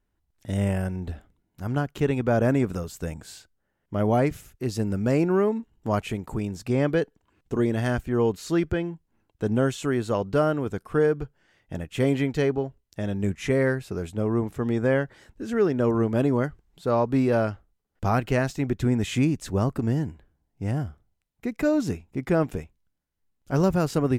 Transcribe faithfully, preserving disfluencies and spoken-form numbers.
And I'm not kidding about any of those things. My wife is in the main room watching Queen's Gambit, three and a half year old sleeping. The nursery is all done with a crib and a changing table and a new chair, so there's no room for me there. There's really no room anywhere, so I'll be uh, podcasting between the sheets. Welcome in. Yeah. Get cozy. Get comfy. I love how some of the